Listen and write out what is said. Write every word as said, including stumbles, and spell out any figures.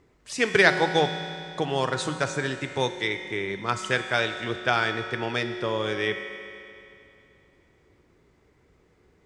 Siempre a Coco, como resulta ser el tipo que, que más cerca del club está en este momento de